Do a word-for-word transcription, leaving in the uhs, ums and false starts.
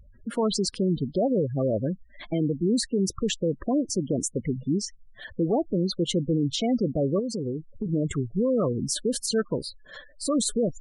The forces came together, however, and the Blueskins pushed their points against the Pinkies. The weapons, which had been enchanted by Rosalie, began to whirl in swift circles, so swift